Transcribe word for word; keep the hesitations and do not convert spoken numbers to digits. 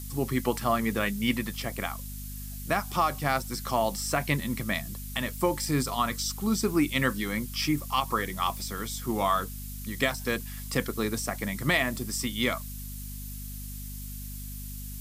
multiple people telling me that I needed to check it out. That podcast is called Second in Command, and it focuses on exclusively interviewing chief operating officers who are, you guessed it, typically the second in command to the C E O.